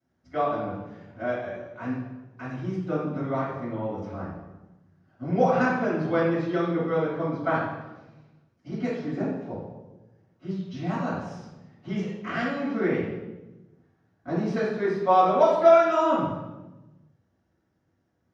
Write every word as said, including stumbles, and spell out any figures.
got and uh, and and he's done the right thing all the time. And what happens when this younger brother comes back? He gets resentful. He's jealous. He's angry. And he says to his father, "What's going on?"